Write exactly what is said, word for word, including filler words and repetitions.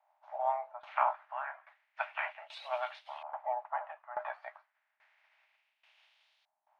along the south line, the Titans will expire in twenty twenty-six.